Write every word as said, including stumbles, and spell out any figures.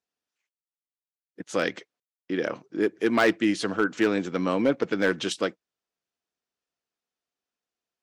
it's like, you know, it, it might be some hurt feelings at the moment, but then they're just like,